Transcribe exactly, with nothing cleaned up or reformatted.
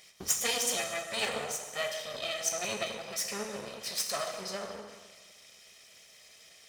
Stasia reveals that he is leaving his company to start his own.